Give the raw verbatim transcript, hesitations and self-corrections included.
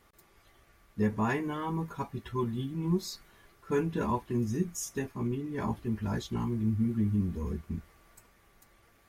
Der Beiname Capitolinus könnte auf den Sitz der Familie auf dem gleichnamigen Hügel hindeuten.